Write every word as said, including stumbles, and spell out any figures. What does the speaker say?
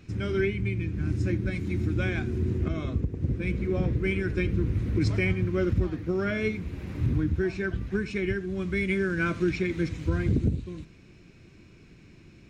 Another evening, and I'd say thank you for that. Uh, thank you all for being here. Thank you for withstanding the weather for the parade. We appreciate appreciate everyone being here, and I appreciate Mister Brink